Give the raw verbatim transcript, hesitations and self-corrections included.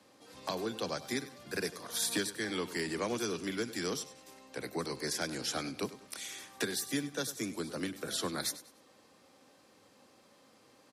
ha vuelto a batir récords. Y es que en lo que llevamos de dos mil veintidós, te recuerdo que es año santo, trescientas cincuenta mil personas